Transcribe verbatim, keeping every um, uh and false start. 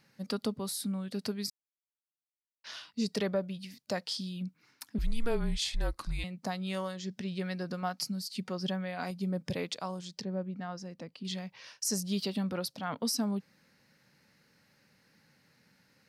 toto posunúť, toto by že treba byť taký vnímavejší na klienta, nie len, že prídeme do domácnosti, pozrieme a ideme preč, ale že treba byť naozaj taký, že sa s dieťaťom porozprávam o samote.